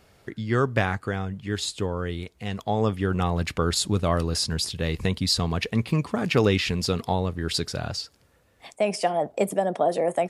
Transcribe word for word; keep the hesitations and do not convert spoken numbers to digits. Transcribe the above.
your background, your story, and all of your knowledge bursts with our listeners today. Thank you so much. And congratulations on all of your success. Thanks, John. It's been a pleasure. Thanks.